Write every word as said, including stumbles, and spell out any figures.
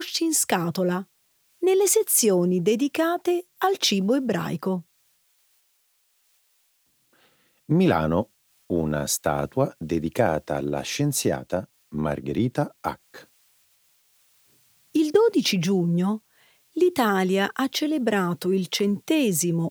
Usci in scatola, nelle sezioni dedicate al cibo ebraico. Milano, una statua dedicata alla scienziata Margherita Hack. Il dodici giugno l'Italia ha celebrato il centesimo